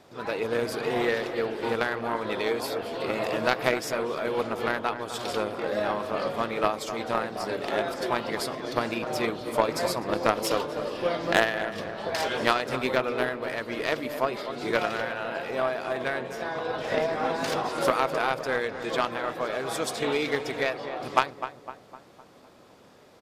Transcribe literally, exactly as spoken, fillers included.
That you lose, you, you, you learn more when you lose. In, in that case, I, I wouldn't have learned that much because uh, you know I've only lost three times in, in twenty or something, twenty-two fights or something like that. So, um, you know, I think you got to learn with every every fight. You got to learn. Uh, you know, I, I learned. So after after the John Howard fight, I was just too eager to get the bang bang bang.